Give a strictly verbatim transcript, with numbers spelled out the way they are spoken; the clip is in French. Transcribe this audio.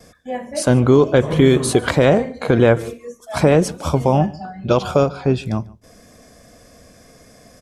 Son goût est plus sucré que les fraises provenant d'autres régions.